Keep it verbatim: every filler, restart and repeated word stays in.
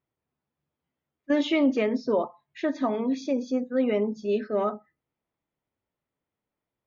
资讯检索是从信息资源集合